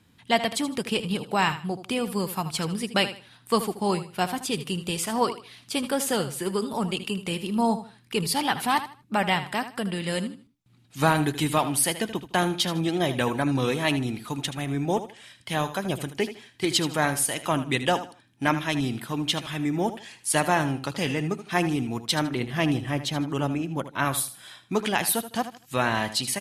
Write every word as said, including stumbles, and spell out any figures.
là tập trung thực hiện hiệu quả mục tiêu vừa phòng chống dịch bệnh, vừa phục hồi và phát triển kinh tế xã hội trên cơ sở giữ vững ổn định kinh tế vĩ mô, kiểm soát lạm phát, bảo đảm các cân đối lớn. Vàng được kỳ vọng sẽ tiếp tục tăng trong những ngày đầu năm mới hai nghìn không trăm hai mươi mốt. Theo các nhà phân tích, thị trường vàng sẽ còn biến động. Năm hai nghìn không trăm hai mươi mốt, giá vàng có thể lên mức hai nghìn một trăm đến hai nghìn hai trăm đô la Mỹ một ounce. Mức lãi suất thấp và chính sách